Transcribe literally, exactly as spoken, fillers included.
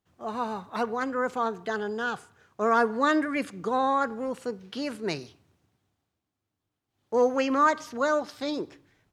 Oh, I wonder if I've done enough, or I wonder if God will forgive me. Or we might well think,